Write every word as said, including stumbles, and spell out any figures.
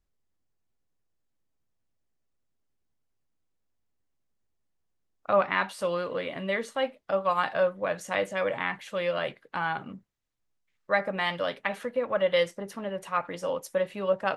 Oh, absolutely. And there's like a lot of websites I would actually like um recommend. Like I forget what it is, but it's one of the top results. But if you look up